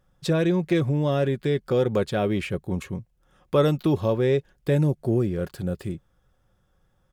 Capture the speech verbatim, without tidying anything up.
વિચાર્યું કે હું આ રીતે કર બચાવી શકું છું, પરંતુ હવે તેનો કોઈ અર્થ નથી.